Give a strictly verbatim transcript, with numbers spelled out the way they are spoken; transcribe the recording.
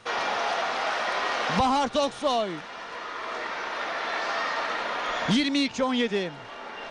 Bahar Toksoy. yirmi iki on yedi.